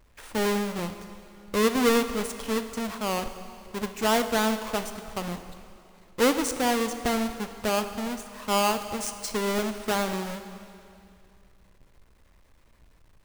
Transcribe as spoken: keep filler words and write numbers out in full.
falling wet. All the earth was caked and hard, with a dry brown crust upon it. All the sky was banked with darkness, hard, austere, and frowning.